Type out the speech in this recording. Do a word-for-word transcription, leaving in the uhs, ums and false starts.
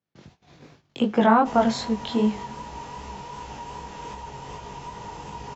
игра барсуки